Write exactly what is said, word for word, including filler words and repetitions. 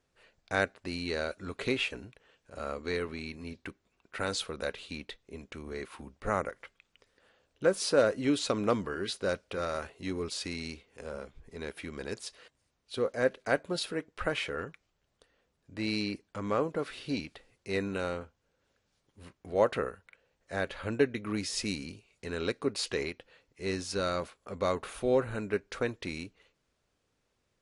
at the uh, location uh, where we need to transfer that heat into a food product. Let's uh, use some numbers that uh, you will see uh, in a few minutes. So at atmospheric pressure, the amount of heat in uh, water at one hundred degrees C in a liquid state is uh, about four hundred twenty